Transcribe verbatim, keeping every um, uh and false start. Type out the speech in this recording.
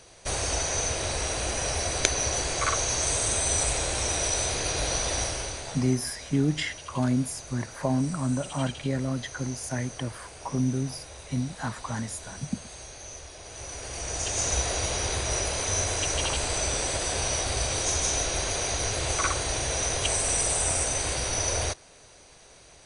These huge coins were found on the archaeological site of Kunduz in Afghanistan.